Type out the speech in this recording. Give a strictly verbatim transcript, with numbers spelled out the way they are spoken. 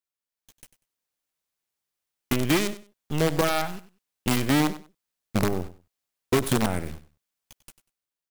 iri mụbaa iri bụ otu narị.